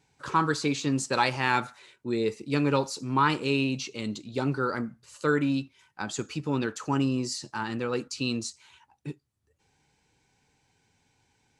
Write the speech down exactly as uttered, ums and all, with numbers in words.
conversations that I have with young adults my age and younger. I'm thirty, um, so people in their twenties uh, and their late teens.